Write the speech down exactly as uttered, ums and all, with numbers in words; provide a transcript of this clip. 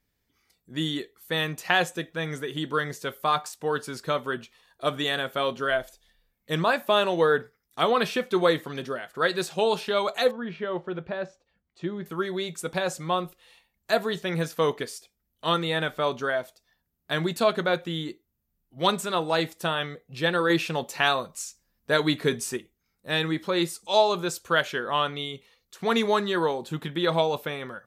the fantastic things that he brings to Fox Sports' coverage of the N F L draft. And my final word, I want to shift away from the draft, right? This whole show, every show for the past two, three weeks, the past month, everything has focused on the N F L draft. And we talk about the once-in-a-lifetime generational talents that we could see. And we place all of this pressure on the twenty-one-year-old who could be a Hall of Famer,